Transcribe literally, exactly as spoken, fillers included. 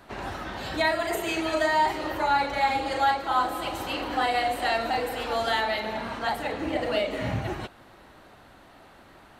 Yeah, I want to see you all there on Friday. You're like our sixteenth player, so hope to see you all there, and let's hope we get the win.